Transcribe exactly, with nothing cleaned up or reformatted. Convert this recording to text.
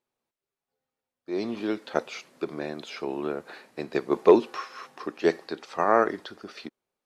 The angel touched the man's shoulder, and they were both projected far into the future.